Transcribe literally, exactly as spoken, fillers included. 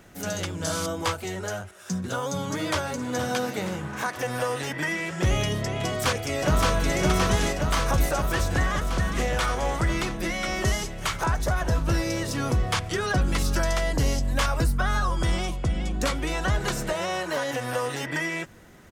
Flame, now I'm walking up, lone rewriting again. I can only be me, take it all in. I'm selfish now, and I won't repeat it. I tried to please you, you left me stranded. Now it's about me, done being understanding. I can only be